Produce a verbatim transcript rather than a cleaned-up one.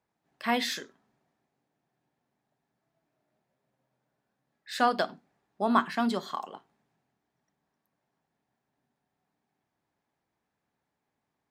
开始。稍等，我马上就好了。